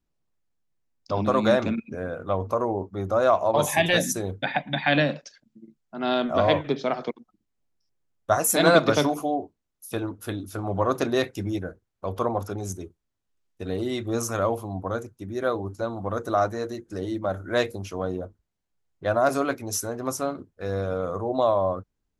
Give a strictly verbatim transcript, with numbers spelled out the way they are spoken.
لو طاروا يعني كان جامد، آه، لو طاروا بيضيع اه او بس بحالات، تحس. بح... بحالات. انا اه بحب بصراحه تركي، بحس ان لانه في انا الدفاع. بشوفه في الم- في ال- في المباريات اللي هي الكبيره. لو طاروا مارتينيز دي تلاقيه بيظهر قوي في المباريات الكبيره، وتلاقي المباريات العاديه دي تلاقيه مر- راكن شويه. يعني عايز اقول لك ان السنه دي مثلا آه، روما